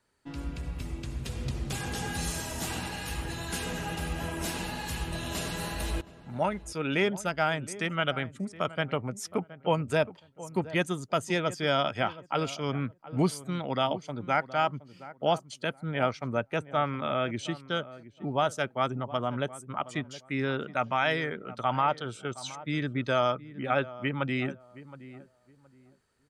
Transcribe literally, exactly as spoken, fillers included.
Moin zu Lebenslang eins, dem Männer beim Fußball-Fan-Talk mit Scoop und Sepp. Scoop, jetzt ist es passiert, was wir ja alle schon wussten oder auch schon gesagt haben. Horst und Steffen, ja schon seit gestern äh, Geschichte. Du warst ja quasi noch bei seinem letzten Abschiedsspiel dabei. Dramatisches Spiel, wieder, wie halt, wie immer die